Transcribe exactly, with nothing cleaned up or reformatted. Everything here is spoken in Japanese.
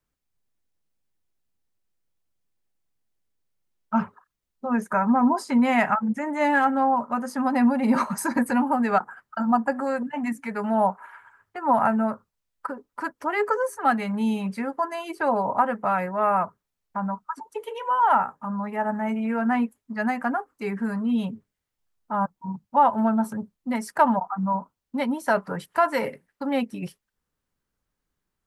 あ、そうですか。まあ、もしね、あの、全然、あの、私もね、無理にお勧めするものでは、あの、全くないんですけども、でも、あの、く、く、取り崩すまでにじゅうごねん以上ある場合は、あの、個人的には、あの、やらない理由はないんじゃないかなっていうふうに、あの、は思いますね。しかも、あの、ね、ニーサと非課税、含み益